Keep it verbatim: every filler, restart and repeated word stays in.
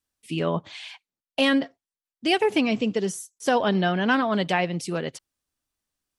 feel. And the other thing I think that is so unknown, and I don't want to dive into it